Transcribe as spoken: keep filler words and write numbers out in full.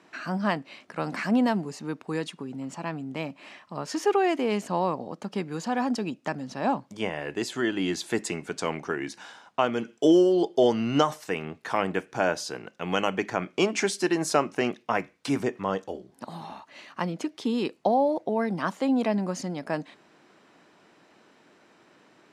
강한 그런 강인한 모습을 보여주고 있는 사람인데 어, 스스로에 대해서 어떻게 묘사를 한 적이 있다면서요? Yeah, this really is fitting for Tom Cruise. I'm an all or nothing kind of person. And when I become interested in something, I give it my all. 어, 아니, 특히 all or nothing이라는 것은 약간